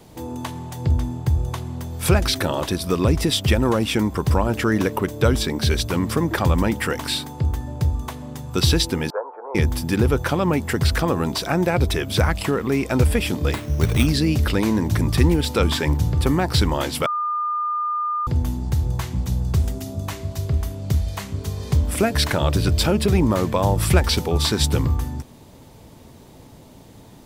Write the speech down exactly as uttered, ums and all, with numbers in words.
FlexCart is the latest generation proprietary liquid dosing system from Colour Matrix. The system is engineered to deliver Colour Matrix colorants and additives accurately and efficiently with easy, clean and continuous dosing to maximise value. FlexCart is a totally mobile, flexible system.